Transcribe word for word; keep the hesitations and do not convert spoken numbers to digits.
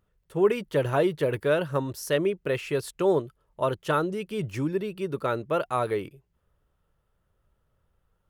थोड़ी चढ़ाई चढ़कर हम सेमी प्रेशियस स्टोन, और चांदी की ज्यूलरी की दुकान पर आ गई